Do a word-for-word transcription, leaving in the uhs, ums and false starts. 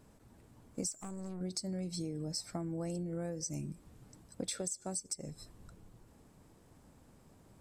His only written review was from Wayne Rosing, which was positive.